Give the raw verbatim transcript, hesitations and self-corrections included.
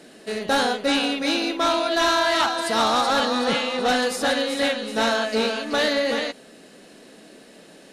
तक़ीमी मौलाया सल्लि व सल्लिम दाइमन